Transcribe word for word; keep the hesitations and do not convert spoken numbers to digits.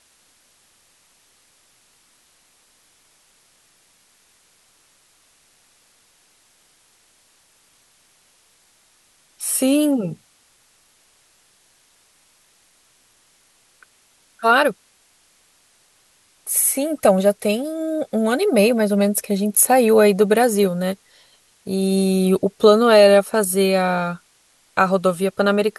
Sim, claro. Sim, então, já tem um ano e meio, mais ou menos, que a gente saiu aí do Brasil, né? E o plano era fazer a, a rodovia Pan-Americana